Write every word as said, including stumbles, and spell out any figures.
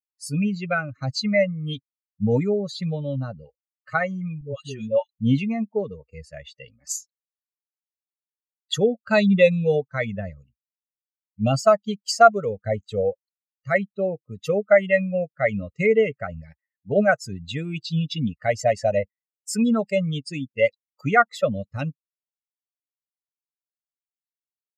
墨地板八面に催し物など、会員募集の二次元コードを掲載しています。町会連合会だより、正木喜三郎会長、台東区町会連合会の定例会がごがつじゅういちにちに開催され、次の件について区役所の担